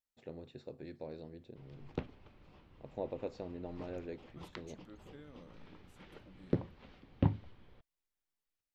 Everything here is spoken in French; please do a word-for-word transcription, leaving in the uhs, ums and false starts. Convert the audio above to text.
La moitié sera payée par les invités. Mais... Après, on va pas faire ça un énorme mariage avec plus de quinze ans. Tu peux faire, euh, c'est trouver